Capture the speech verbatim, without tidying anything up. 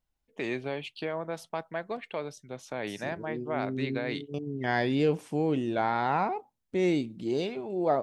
Certeza, acho que é uma das partes mais gostosas assim do açaí, né? Mas vá, diga aí. Sim, aí eu fui lá, peguei o,